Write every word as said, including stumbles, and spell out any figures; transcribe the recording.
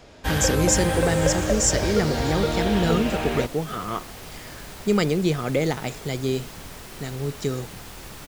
Sự hy sinh của ba mươi sáu chiến sĩ là một dấu chấm lớn cho cuộc đời của họ. Nhưng mà những gì họ để lại là gì? Là ngôi trường.